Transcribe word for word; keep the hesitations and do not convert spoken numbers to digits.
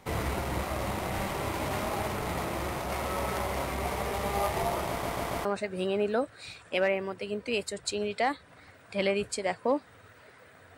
মশাই ভেঙে নিল। এবার এর মধ্যে কিন্তু এঁচোড় চিংড়িটা ঢেলে দিচ্ছে। দেখো